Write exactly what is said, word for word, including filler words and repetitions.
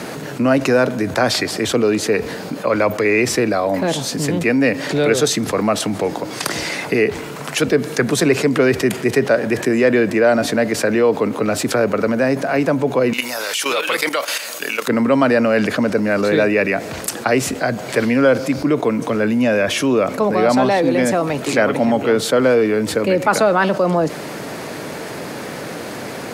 No hay que dar detalles, eso lo dice la O P S, la O M S, claro. ¿se, ¿se entiende? Claro. Pero eso es informarse un poco. Eh, yo te, te puse el ejemplo de este, de, este, de este diario de tirada nacional que salió con, con las cifras departamentales. Ahí, ahí tampoco hay líneas de ayuda. Por ejemplo, lo que nombró María Noel, déjame terminar lo de sí. la diaria. Ahí a, terminó el artículo con, con la línea de ayuda. Como cuando digamos, se habla de violencia doméstica. Claro, como que se habla de violencia doméstica. Que de paso además lo podemos decir.